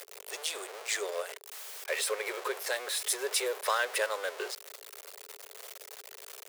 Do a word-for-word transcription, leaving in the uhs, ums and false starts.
that you enjoy. I just want to give a quick thanks to the Tier five channel members.